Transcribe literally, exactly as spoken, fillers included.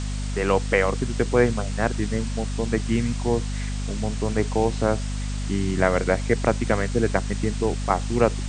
de lo peor que tú te puedes imaginar. Tiene un montón de químicos, un montón de cosas y la verdad es que prácticamente le estás metiendo basura a tu